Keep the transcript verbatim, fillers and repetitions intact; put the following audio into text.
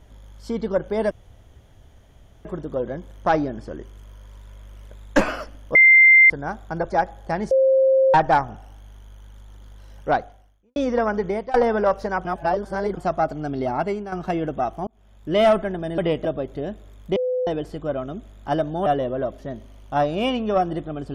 சீட்டுக்கு ஒரு பேரை கொடுத்துக்கொள்றேன் பையன்னு சொல்லி சொன்னா அந்த சாட் தனி ஆட் ஆகும் ரைட் இனி இதுல வந்து டேட்டா லேவல் ஆப்ஷன் அப்பனா ஃபைல்ஸ்னால இது பாத்துறோம் இல்லையா அதையும் நாங்க கையோட பாப்போம் லேஅவுட் அண்ட் மெனு டேட்டா போயிட்டு டேட்டா லேவல்ஸ்க்கு வரணும் அதுல மோட் லேவல் ஆப்ஷன் ஏன் இங்க வந்திருக்கோம்னு